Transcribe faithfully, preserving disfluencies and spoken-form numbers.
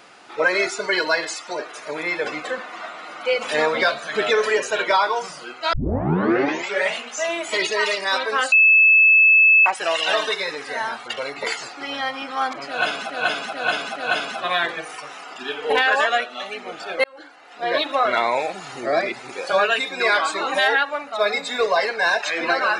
What I need is somebody to light a splint, and we need a beaker. And we got, quick, give everybody a set of goggles. Okay. In case anything happens. Pass it all the way. I don't think anything's gonna happen, but in case. Me, I need one too. Can I have like, I need one too. I need one. No. Alright. So I'm keeping the oxygen. Can I have one? So I need you to light a match.